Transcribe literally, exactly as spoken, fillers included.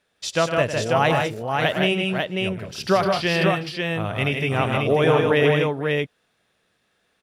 Stuff that's life threatening, threatening, construction, uh, anything out in the oil rig.